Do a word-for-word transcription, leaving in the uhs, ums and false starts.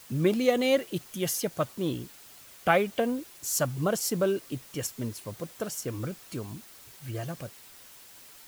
Millionaire इत्यस्य पत्नी टैटन् submersible इत्यस्मिन् स्वपुत्रस्य मृत्युं व्यलपत्।